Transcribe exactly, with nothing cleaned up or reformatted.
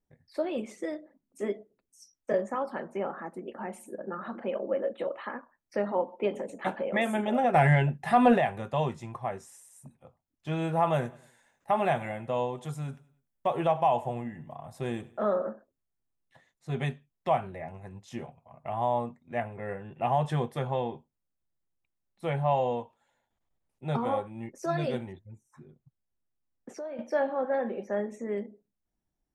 所以是只整艘船只有他自己快死了，然后他朋友为了救他，最后变成是他朋友死了。没有没有没有，那个男人他们两个都已经快死了，就是他们他们两个人都就是遇到暴风雨嘛，所以嗯，所以被断粮很久嘛，然后两个人，然后结果最后最后那个哦，女所以那个女生死了。所以最后那个女生是